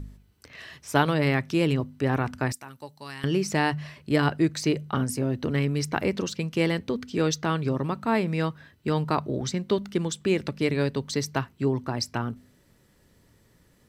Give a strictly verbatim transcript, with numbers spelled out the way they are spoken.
Sanoja ja kielioppia ratkaistaan koko ajan lisää ja yksi ansioituneimmista etruskin kielen tutkijoista on Jorma Kaimio, jonka uusin tutkimus piirtokirjoituksista julkaistaan.